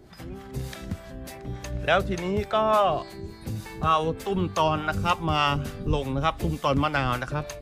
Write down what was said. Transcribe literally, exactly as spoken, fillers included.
แล้วทีนี้ก็เอาตุ้มตอนนะครับมาลงนะครับตุ้มตอนมะนาวนะครับ